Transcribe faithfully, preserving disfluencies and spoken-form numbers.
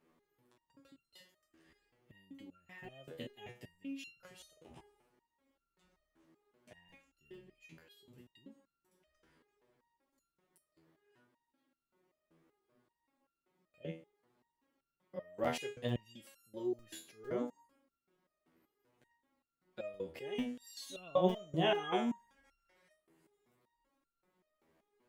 And do I have an activation crystal? Activation crystal, I do. Okay. A rush of energy flows through. Okay, so now